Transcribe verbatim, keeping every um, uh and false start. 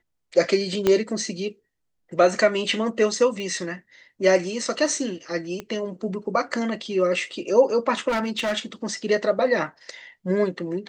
aquele dinheiro e conseguir basicamente manter o seu vício, né? E ali, só que assim, ali tem um público bacana que eu acho que eu, eu particularmente acho que tu conseguiria trabalhar muito, muito